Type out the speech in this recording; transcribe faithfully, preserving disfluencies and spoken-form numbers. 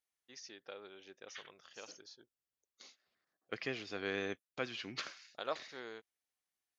Si G T A San Andreas dessus. Ok, je savais pas du tout. Alors que